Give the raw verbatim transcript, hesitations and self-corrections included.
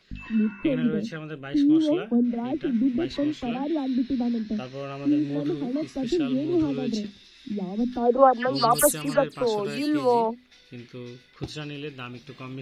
এখানে রয়েছে আমাদের বাইশ মশলা, এটা বাইশ মশলা। তারপর আমাদের মধু, স্পেশাল মধু রয়েছে। আমাদের পাঁচশো টাকা কেজি, কিন্তু খুচরা নিলে দাম একটু কম।